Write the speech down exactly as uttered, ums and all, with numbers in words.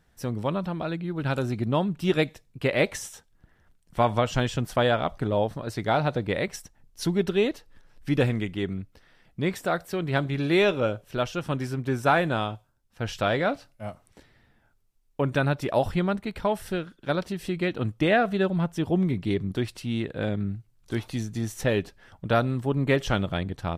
gewonnen hat, haben alle gejubelt, hat er sie genommen, direkt geäxt, war wahrscheinlich schon zwei Jahre abgelaufen, ist egal, hat er geäxt, zugedreht, wieder hingegeben. Nächste Aktion, die haben die leere Flasche von diesem Designer versteigert. Ja. Und dann hat die auch jemand gekauft für relativ viel Geld und der wiederum hat sie rumgegeben durch die, ähm, durch diese, dieses Zelt. Und dann wurden Geldscheine reingetan.